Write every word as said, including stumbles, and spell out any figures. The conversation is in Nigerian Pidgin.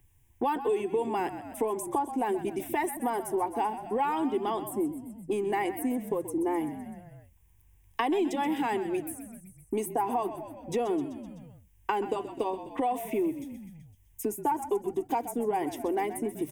One Oyibo man from Scotland be the first man to waka round the mountain in nineteen forty-nine. And he joined hands with Mister Hogg John and Doctor Crawfield to start Obudu Cattle Ranch for nineteen fifty.